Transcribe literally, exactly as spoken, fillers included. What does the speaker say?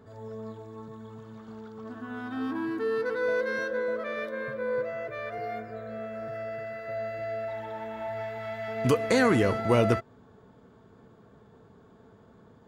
The area where the